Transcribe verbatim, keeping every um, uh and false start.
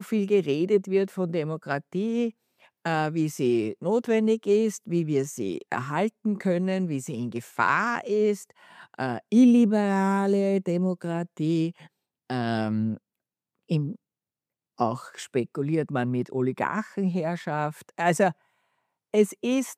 viel geredet wird von Demokratie, äh, wie sie notwendig ist, wie wir sie erhalten können, wie sie in Gefahr ist, äh, illiberale Demokratie, ähm, im, auch spekuliert man mit Oligarchenherrschaft. Also es ist